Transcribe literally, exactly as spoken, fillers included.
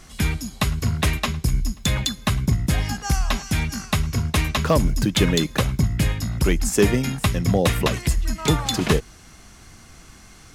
Come to Jamaica. Great savings and more flights. Book today.